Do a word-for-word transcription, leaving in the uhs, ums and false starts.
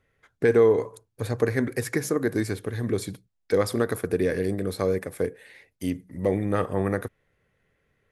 Pero, o sea, por ejemplo, es que esto es lo que tú dices. Por ejemplo, si tú te vas a una cafetería y hay alguien que no sabe de café y va a una, a una